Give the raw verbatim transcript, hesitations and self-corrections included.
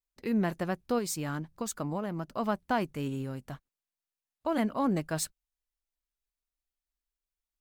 ymmärtävät toisiaan, koska molemmat ovat taiteilijoita. Olen onnekas,